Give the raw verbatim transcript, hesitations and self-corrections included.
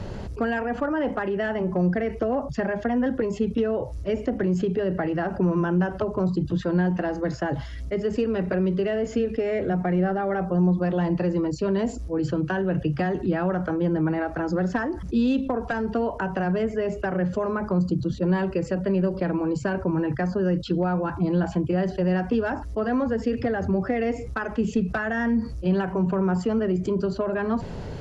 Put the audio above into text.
Con la reforma de paridad en concreto, se refrenda el principio, este principio de paridad como mandato constitucional transversal. Es decir, me permitiría decir que la paridad ahora podemos verla en tres dimensiones, horizontal, vertical y ahora también de manera transversal. Y por tanto, a través de esta reforma constitucional que se ha tenido que armonizar, como en el caso de Chihuahua, en las entidades federativas, podemos decir que las mujeres participarán en la conformación de distintos órganos